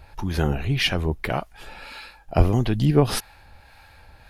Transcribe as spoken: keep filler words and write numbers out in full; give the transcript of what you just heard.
épouse un riche avocat avant de divorcer.